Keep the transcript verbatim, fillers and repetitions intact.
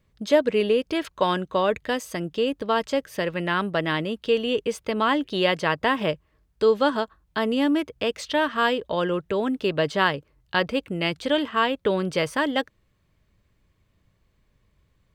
जब relative concord का संकेतवाचक सर्वनाम बनाने के लिए इस्तेमाल किया जाता है, तो वह अनियमित एक्स्ट्रा हाई ऑलो टोन के बजाय अधिक नैचुरल हाई टोन जैसा लग